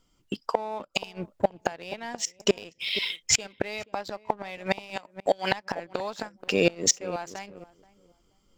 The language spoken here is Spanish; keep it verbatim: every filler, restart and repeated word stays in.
en Punta Arenas, que siempre paso a comerme una caldosa que se basa en